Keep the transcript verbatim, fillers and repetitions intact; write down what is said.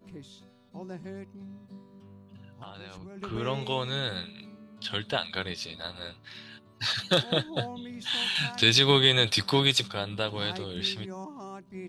아, 네, 그런 거는 절대 안 가리지. 나는 돼지고기는 뒷고기집 간다고 해도 열심히